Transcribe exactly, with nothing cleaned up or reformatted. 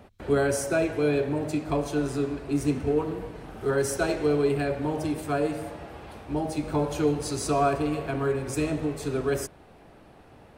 We're a state where multiculturalism is important. We're a state where we have multi-faith, multicultural society, and we're an example to the rest